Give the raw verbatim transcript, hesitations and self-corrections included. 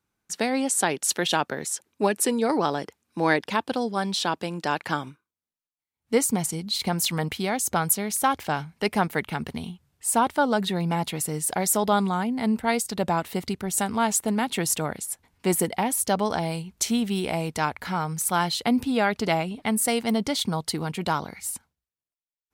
Various sites for shoppers. What's in your wallet? More at Capital One Shopping dot com. This message comes from N P R sponsor Saatva, the comfort company. Saatva luxury mattresses are sold online and priced at about fifty percent less than mattress stores. Visit S-A-A-T-V-A dot com slash N P R today and save an additional two hundred dollars.